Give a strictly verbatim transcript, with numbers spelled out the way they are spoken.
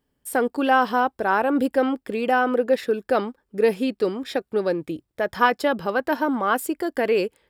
सङ्कुलाः प्रारम्भिकं क्रीडामृगशुल्कं ग्रहीतुं शक्नुवन्ति, तथा च भवतः मासिक करे